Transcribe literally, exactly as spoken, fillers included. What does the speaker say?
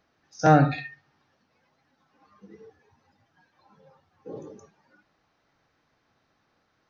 cinq,